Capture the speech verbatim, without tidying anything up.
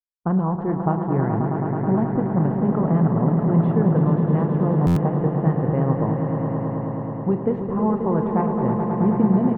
Unaltered buck urine, collected from a single animal to ensure the most natural and effective scent available. With this powerful attractant, you can mimic